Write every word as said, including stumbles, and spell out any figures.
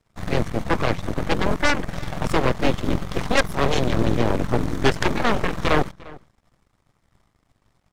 в принципе, пока что это был танк, особо отличий никаких нет, сравнения мы делали без камеры.